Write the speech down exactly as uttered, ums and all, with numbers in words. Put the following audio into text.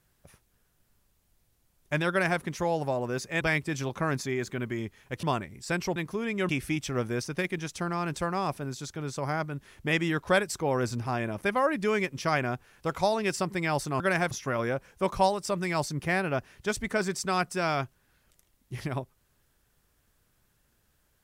And they're going to have control of all of this, and bank digital currency is going to be money. Central, including your key feature of this, that they can just turn on and turn off, and it's just going to so happen maybe your credit score isn't high enough. They've already doing it in China. They're calling it something else, and they're going to have Australia. They'll call it something else in Canada just because it's not, uh, you know,